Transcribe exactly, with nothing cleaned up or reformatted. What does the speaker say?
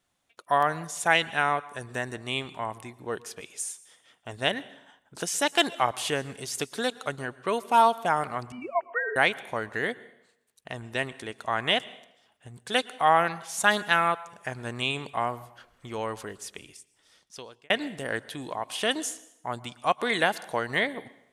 on, sign out, and then the name of the workspace. And then the second option is to click on your profile found on the right corner, and then click on it and click on sign out and the name of your workspace. So again, there are two options. On the upper left corner,